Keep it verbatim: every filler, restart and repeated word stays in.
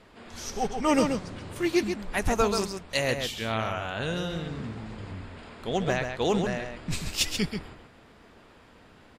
Oh, no, no, no! Freaking! I thought, I thought that was, was an edge. edge. Uh, going, going back, going back. Going back.